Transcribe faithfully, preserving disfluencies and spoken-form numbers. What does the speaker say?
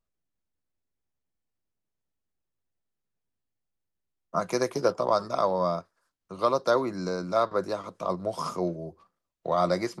مع كده كده طبعا، لا هو غلط أوي اللعبة دي حتى على المخ و... وعلى جسم